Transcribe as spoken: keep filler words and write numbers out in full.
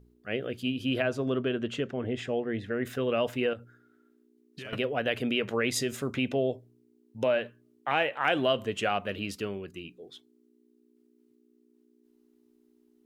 right? Like he he has a little bit of the chip on his shoulder. He's very Philadelphia. So yeah. I get why that can be abrasive for people, but I I love the job that he's doing with the Eagles.